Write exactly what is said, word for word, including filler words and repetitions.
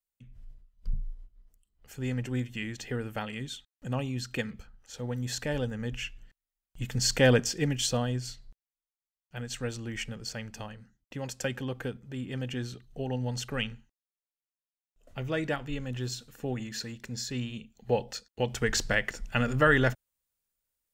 For the image we've used, here are the values, and I use GIMP. So when you scale an image, you can scale its image size and its resolution at the same time. Do you want to take a look at the images all on one screen? I've laid out the images for you so you can see what, what to expect, and at the very left